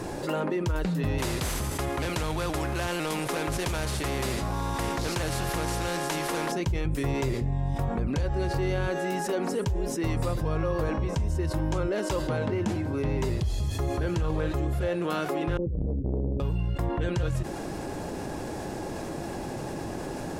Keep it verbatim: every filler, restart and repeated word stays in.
Flambe marché. Même dans ouais wood la langue, femme c'est marché. Même la souffrance lundi, femme c'est quimper. Même la tranchée a dit, femme c'est pousser. Parfois l'orel busy, c'est souvent les sauf mal délivré. Même l'orel joue fait noir, final. Même dans